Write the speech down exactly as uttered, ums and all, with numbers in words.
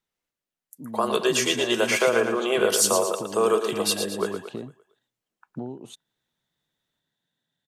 Quando decidi di lasciare l'Universal, Dorothy lo segue.